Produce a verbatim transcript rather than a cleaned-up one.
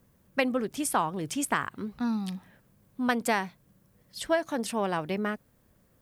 เป็นบุรุษที่สองหรือที่สามมันจะช่วยคอนโทรลเราได้มาก